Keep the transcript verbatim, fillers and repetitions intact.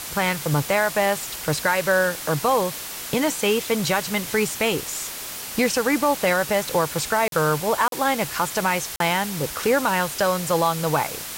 Plan from a therapist, prescriber, or both in a safe and judgment-free space. Your Cerebral therapist or prescriber will outline a customized plan with clear milestones along the way.